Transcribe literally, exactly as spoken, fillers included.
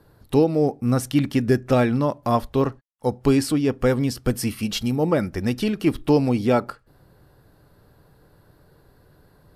тому, наскільки детально автор описує певні специфічні моменти, не тільки в тому, як